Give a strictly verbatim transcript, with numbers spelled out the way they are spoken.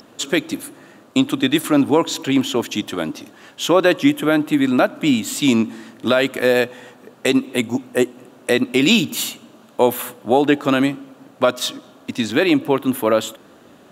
perspective into the different work streams of G twenty, so that G twenty will not be seen like a, an, a, an elite of world economy, but it is very important for us